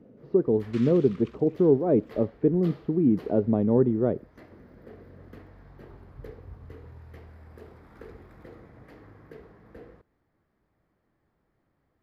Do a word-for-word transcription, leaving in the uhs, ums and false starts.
Circles denoted the cultural rights of Finland Swedes as minority rights.